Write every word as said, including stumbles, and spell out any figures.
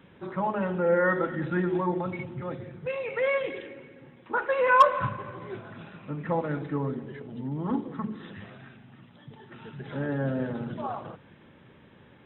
Kona in there, but you see the little monkey going, me, me, let me help. And Conan's going, hmm? and